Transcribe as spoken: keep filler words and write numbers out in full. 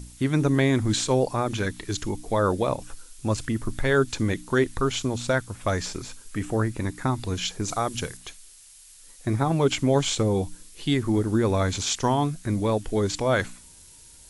Even the man whose sole object is to acquire wealth must be prepared to make great personal sacrifices before he can accomplish his object. And how much more so he who would realize a strong and well-poised life.